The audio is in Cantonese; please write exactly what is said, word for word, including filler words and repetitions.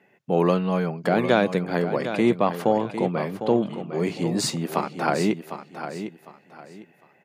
無論內容簡介定係維基百科，個名都唔會顯示繁體。